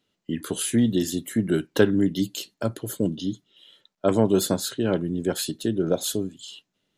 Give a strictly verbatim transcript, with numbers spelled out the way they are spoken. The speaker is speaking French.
Il poursuit des études talmudiques approfondies avant de s'inscrire à l'université de Varsovie.